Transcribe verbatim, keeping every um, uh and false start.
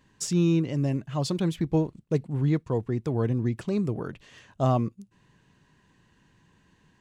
scene, and then how sometimes people like reappropriate the word and reclaim the word. Um,